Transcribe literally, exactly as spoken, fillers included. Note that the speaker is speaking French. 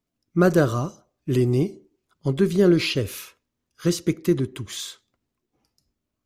Madara, l'aîné, en devient le chef, respecté de tous.